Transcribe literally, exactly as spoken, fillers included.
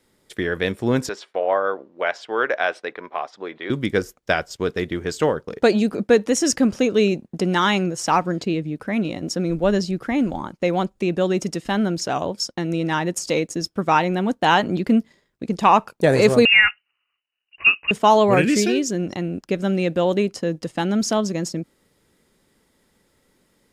sphere of influence as far westward as they can possibly do, because that's what they do historically. But you, but this is completely denying the sovereignty of Ukrainians. I mean, what does Ukraine want? They want the ability to defend themselves, and the United States is providing them with that. And you can, we can talk yeah, if well. we follow what our treaties and, and give them the ability to defend themselves against.